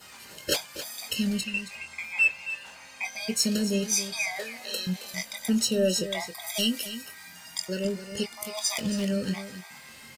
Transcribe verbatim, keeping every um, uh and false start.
cameras, some of these materials, pink, little pink in the middle, and